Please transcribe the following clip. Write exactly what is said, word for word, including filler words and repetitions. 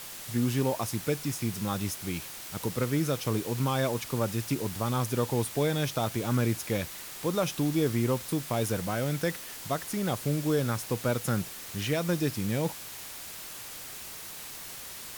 Využilo asi päťtisíc mladistvých. Ako prvý začali od mája očkovať deti od dvanásť rokov Spojené štáty americké. Podľa štúdie výrobcu Pfizer-BioNTech vakcína funguje na sto percent. Žiadne deti neoch...